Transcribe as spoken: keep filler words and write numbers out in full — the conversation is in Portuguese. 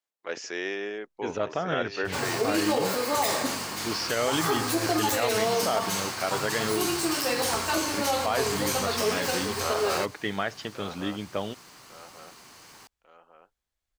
Vai ser, pô, exatamente. Vai ser perfeito. Aí, do céu é o limite, né? Ele realmente sabe, né? O cara já ganhou os principais ligas nacionais aí, é o que tem mais Champions League, então